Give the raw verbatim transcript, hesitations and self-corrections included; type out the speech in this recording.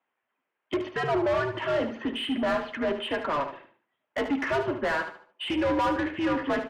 It's been a long time since she last read Chekhov, and because of that, she no longer feels like